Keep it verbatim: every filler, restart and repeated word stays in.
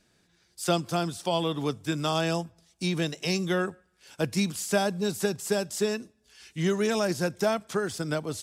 sometimes followed with denial, even anger, a deep sadness that sets in. You realize that that person that was